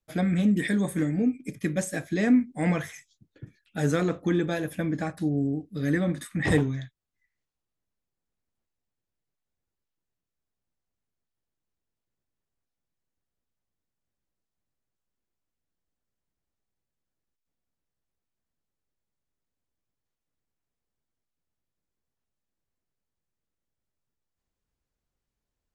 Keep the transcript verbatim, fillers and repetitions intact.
افلام هندي حلوه في العموم، اكتب بس افلام عمر خالد، هيظهر لك كل بقى الافلام بتاعته، غالبا بتكون حلوه يعني.